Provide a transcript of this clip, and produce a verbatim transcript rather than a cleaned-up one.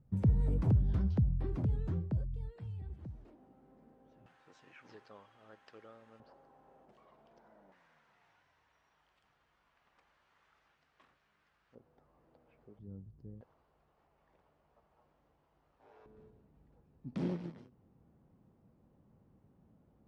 Ça c'est chaud. Attends, arrête-toi là même. Hop, je crois que j'ai invité.